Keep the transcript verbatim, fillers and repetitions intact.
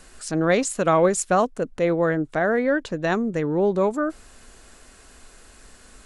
and race that always felt that they were inferior to them they ruled over?